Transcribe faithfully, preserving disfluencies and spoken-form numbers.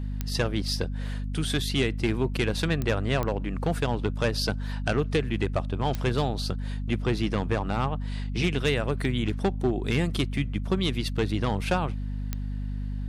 service. Tout ceci a été évoqué la semaine dernière lors d'une conférence de presse à l'hôtel du département en présence du président Bernard. Gilles Ray a recueilli les propos et inquiétudes du premier vice-président en charge